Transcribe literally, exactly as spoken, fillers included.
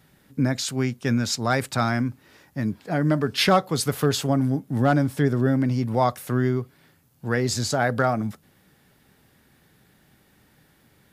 next week in this lifetime. And I remember Chuck was the first one w- running through the room, and he'd walk through, raise his eyebrow, and